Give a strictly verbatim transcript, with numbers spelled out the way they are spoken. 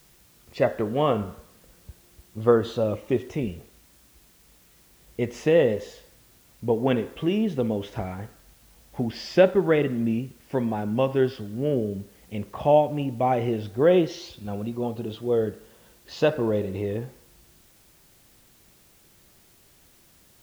chapter one, verse uh, fifteen. It says, "But when it pleased the Most High, who separated me from my mother's womb and called me by his grace." Now, when you go into this word separated here,